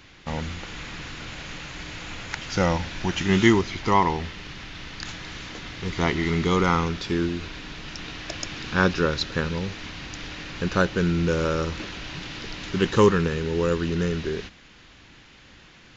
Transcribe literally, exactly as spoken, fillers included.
Um, so what you're going to do with your throttle is that you're going to go down to address panel and type in the, the decoder name or whatever you named it.